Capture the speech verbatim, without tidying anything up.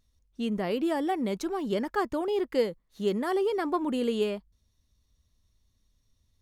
இந்த ஐடியால்லாம் நெஜமா எனக்கா தோணியிருக்கு, என்னாலயே நம்ப முடியலயே!